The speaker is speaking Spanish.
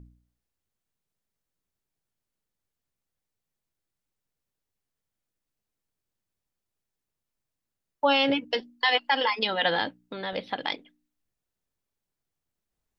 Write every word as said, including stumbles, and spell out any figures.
Bueno, y pues una vez al año, ¿verdad? Una vez al año.